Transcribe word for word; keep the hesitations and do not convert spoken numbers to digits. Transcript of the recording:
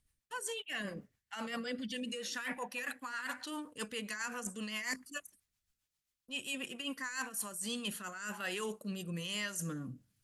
Sozinha. A minha mãe podia me deixar em qualquer quarto, eu pegava as bonecas e, e- e brincava sozinha e falava eu comigo mesma.